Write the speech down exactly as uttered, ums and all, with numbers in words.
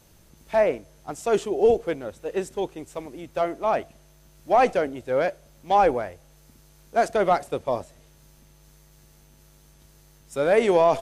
pain, and social awkwardness that is talking to someone that you don't like. Why don't you do it? My way. Let's go back to the party. So there you are.